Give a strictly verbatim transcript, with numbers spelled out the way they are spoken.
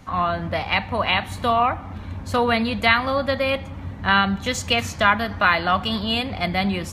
on the Apple App Store. So when you downloaded it, um, just get started by logging in, and then you